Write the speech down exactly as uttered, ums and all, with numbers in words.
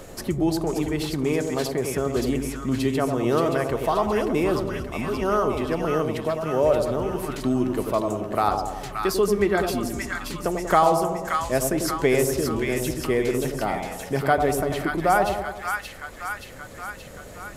que buscam investimento, mas pensando ali no dia de amanhã, né, que eu falo amanhã mesmo, amanhã, o dia de amanhã, vinte e quatro horas, não no futuro, que eu falo no prazo. Pessoas imediatistas, então causam essa espécie ali, né, de queda no mercado. O mercado já está em dificuldade.